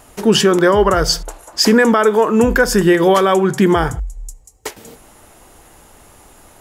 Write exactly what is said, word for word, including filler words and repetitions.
ejecución de obras. Sin embargo, nunca se llegó a la última.